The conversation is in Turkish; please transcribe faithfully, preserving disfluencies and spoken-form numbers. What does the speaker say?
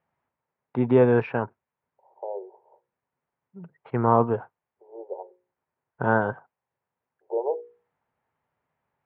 Didier Deschamps. Hayır. Kim abi? Zidane. He. Demek